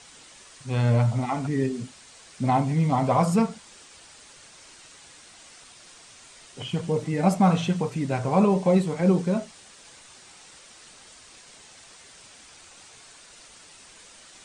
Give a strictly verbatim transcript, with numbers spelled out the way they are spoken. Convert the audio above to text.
آه، من عندي من عند مين؟ من عند عزة. الشيخ وفيه، انا اسمع عن الشيخ وفيه ده، طب هل هو كويس وحلو كده؟